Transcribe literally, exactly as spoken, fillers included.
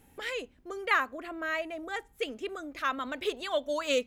ไม่มึงด่ากูทำไมในเมื่อสิ่งที่มึงทำอ่ะมันผิดยิ่งกว่ากูอีก